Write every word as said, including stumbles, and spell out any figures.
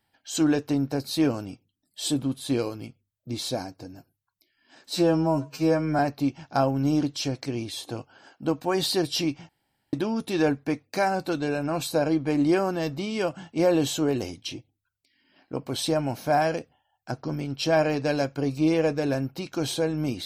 sulle tentazioni, seduzioni di Satana. Siamo chiamati a unirci a Cristo, dopo esserci seduti dal peccato della nostra ribellione a Dio e alle sue leggi. Lo possiamo fare a cominciare dalla preghiera dell'antico salmista.